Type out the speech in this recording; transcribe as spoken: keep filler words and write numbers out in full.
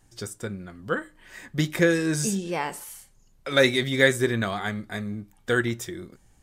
just a number? Because yes, like if you guys didn't know, I'm I'm thirty-two.